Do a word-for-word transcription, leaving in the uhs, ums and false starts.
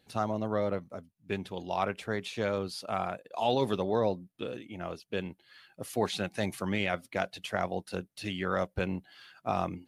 time on the road. I've, I've been to a lot of trade shows uh, all over the world. Uh, you know, it's been a fortunate thing for me. I've got to travel to to Europe and um,